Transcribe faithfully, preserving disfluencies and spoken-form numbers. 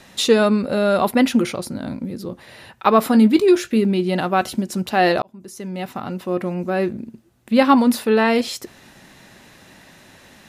Schirm äh, auf Menschen geschossen irgendwie so. Aber von den Videospielmedien erwarte ich mir zum Teil auch ein bisschen mehr Verantwortung, weil wir haben uns vielleicht